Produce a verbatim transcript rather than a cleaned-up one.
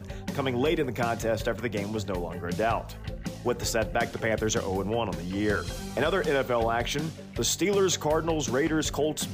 coming late in the contest after the game was no longer a doubt. With the setback, the Panthers are oh and one on the year. In other N F L action, the Steelers, Cardinals, Raiders, Colts,